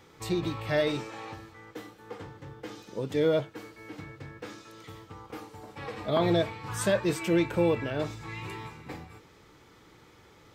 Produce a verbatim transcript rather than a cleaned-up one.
T D K Ordura. And I'm going to set this to record now.